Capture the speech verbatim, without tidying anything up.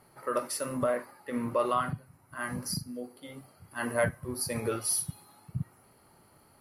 Production by Timbaland and Smokey and had two singles.